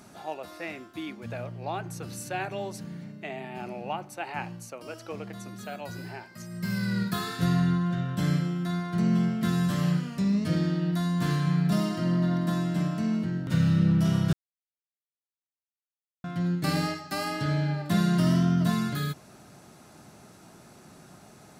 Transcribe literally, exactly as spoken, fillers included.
Hall of Fame be without lots of saddles and lots of hats? So let's go look at some saddles and hats.